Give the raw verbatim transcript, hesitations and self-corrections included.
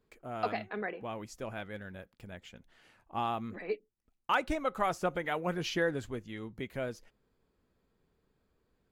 Um, okay, I'm ready. While we still have internet connection. Um, right. I came across something. I want to share this with you because